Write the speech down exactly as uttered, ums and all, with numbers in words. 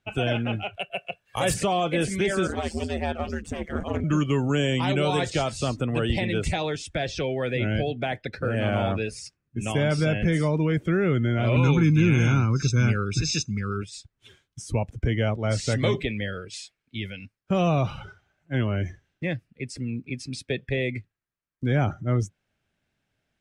And I saw this. This is like when they had Undertaker Under the Ring. You I know, they've got something where you can just... Penn and Teller special where they right. pulled back the curtain yeah. on all this they nonsense. Stabbed that pig all the way through, and then oh, nobody knew. Yeah, yeah look at that. Mirrors. It's just mirrors. Swap the pig out last Smoking second. Smoking mirrors, even. Oh, anyway. Yeah, eat some, eat some spit pig. Yeah, that was